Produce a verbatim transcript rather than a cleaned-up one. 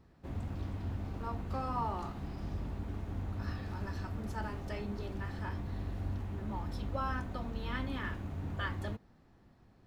แล้วก็เอาละค่ะคุณสรัญใจเย็นๆนะคะหมอคิดว่าตรงนี้เนี่ยอาจจะ